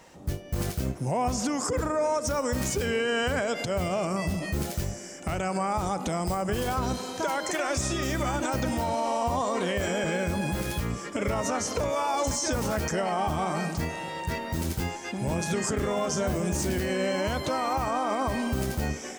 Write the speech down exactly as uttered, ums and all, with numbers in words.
Воздух розовым цветом, ароматом объят, так красиво над морем разостлался закат. Воздух розовым цветом,